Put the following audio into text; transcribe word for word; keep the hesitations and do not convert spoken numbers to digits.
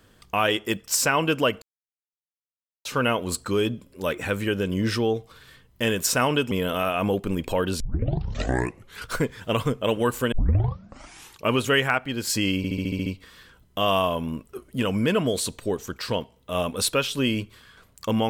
I it sounded like turnout was good, like heavier than usual, and it sounded. I mean, I'm openly partisan. I don't. I don't work for any. I was very happy to see, um, you know, minimal support for Trump, um, especially among